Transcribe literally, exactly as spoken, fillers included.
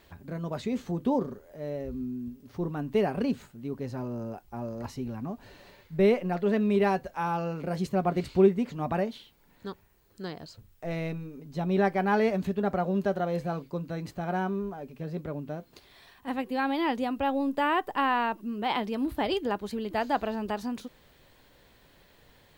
Renovació i Futur, eh, Formentera, R I F, diu que és el, el, la sigla, no? Bé, nosaltres hem mirat el registre de partits polítics, no apareix. No, no hi és. Eh, Jamila Canale, hem fet una pregunta a través del compte d'Instagram. Què els hem preguntat? Efectivament, els hi han preguntat, eh, bé, els hi hem oferit la possibilitat de presentar-se en...